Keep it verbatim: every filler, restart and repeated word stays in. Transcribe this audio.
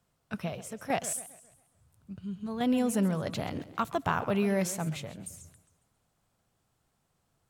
Okay, so Chris, millennials and religion. Off the bat, what are your assumptions?